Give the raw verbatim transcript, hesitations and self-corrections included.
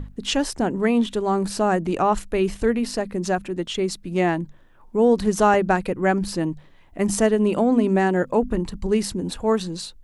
The chestnut ranged alongside the off-bay thirty seconds after the chase began, rolled his eye back at Remsen, and said in the only manner open to policemen's horses,